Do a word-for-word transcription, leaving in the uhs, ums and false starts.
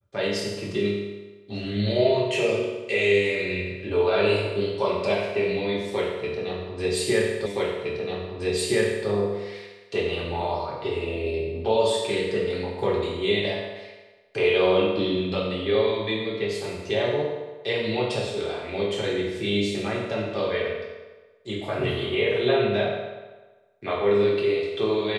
países que tienen muchos eh, lugares, un contraste muy fuerte. Tenemos desierto, tenemos eh, bosque, tenemos cordillera, pero l- donde yo vivo, que es Santiago, es mucha ciudad, muchos edificios, no hay tanto verde. Y cuando llegué a Irlanda, me acuerdo que estuve